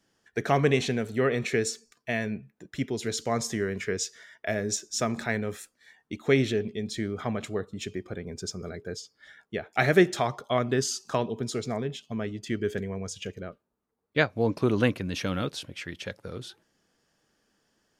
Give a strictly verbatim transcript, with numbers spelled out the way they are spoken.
the combination of your interests and the people's response to your interests as some kind of equation into how much work you should be putting into something like this. Yeah, I have a talk on this called Open Source Knowledge on my YouTube if anyone wants to check it out. Yeah, we'll include a link in the show notes. Make sure you check those.